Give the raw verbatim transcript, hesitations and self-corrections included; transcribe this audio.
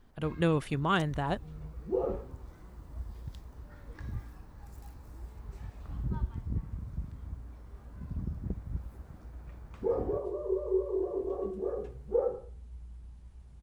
I don't know if you mind that.